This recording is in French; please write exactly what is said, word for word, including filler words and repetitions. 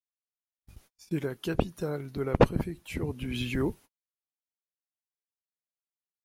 C'est la capitale de la préfecture du Ziu.